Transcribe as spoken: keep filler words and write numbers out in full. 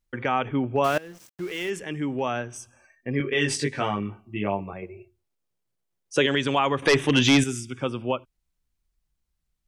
Lord God, who was, who is, and who was, and who is to come, the Almighty. Second reason why we're faithful to Jesus is because of what